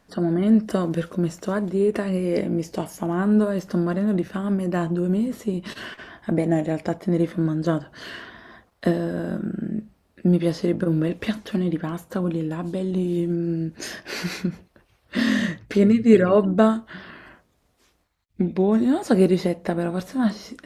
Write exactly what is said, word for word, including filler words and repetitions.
Questo momento, per come sto a dieta, che mi sto affamando e sto morendo di fame da due mesi, vabbè, no, in realtà a Tenerife ho mangiato. Ehm, mi piacerebbe un bel piattone di pasta, quelli là belli mm, pieni di roba, buoni. Non so che ricetta, però forse una,